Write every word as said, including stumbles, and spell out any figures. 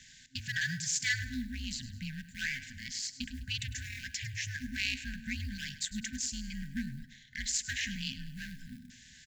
If an understandable reason be required for this, it would be to draw attention away from the green lights which were seen in the room, and especially in the well hall.